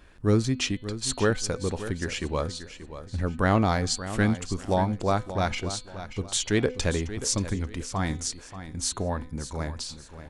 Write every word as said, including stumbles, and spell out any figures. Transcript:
Rosy-cheeked, square-set little figure she was, and her brown eyes, fringed with long black lashes, looked straight at Teddy with something of defiance and scorn in their glance.